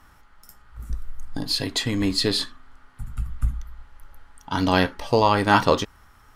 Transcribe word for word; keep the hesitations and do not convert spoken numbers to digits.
let's say two meters, and I apply that. I'll just